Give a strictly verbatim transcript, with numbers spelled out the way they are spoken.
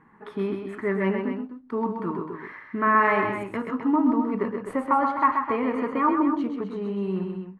aqui escrevendo tudo, mas eu tô com uma dúvida. Você fala de carteira, você tem algum tipo de